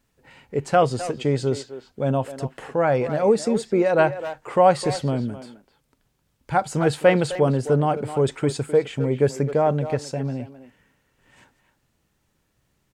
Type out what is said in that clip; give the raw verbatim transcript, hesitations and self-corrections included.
It tells us that Jesus went off to pray, and it always seems to be at a crisis moment. Perhaps the most famous one is the night before his crucifixion, where he goes to the Garden of Gethsemane.